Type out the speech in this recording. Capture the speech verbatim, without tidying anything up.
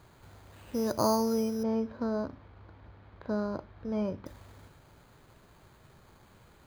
He only makes the maid.